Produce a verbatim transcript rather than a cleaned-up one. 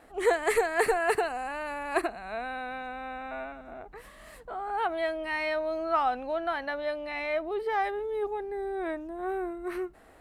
ทำยังไงมึงสอนกูหน่อยทำยังไงผู้ชายไม่มีคนอื่น